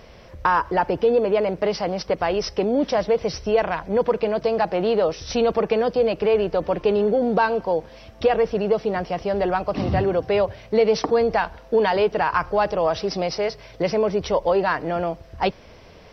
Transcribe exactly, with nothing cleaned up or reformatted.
a la pequeña y mediana empresa en este país, que muchas veces cierra, no porque no tenga pedidos, sino porque no tiene crédito, porque ningún banco que ha recibido financiación del Banco Central Europeo le descuenta una letra a cuatro o a seis meses, les hemos dicho, oiga, no, no, hay